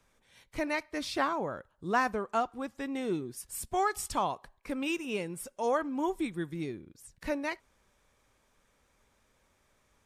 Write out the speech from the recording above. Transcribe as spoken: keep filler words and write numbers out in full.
Connect the Shower, lather up with the news, sports talk, comedians, or movie reviews. Connect